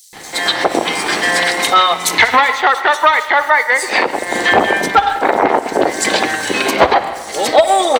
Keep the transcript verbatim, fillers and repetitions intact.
Uh, turn right, sharp, turn right, turn right, Grace. Oh!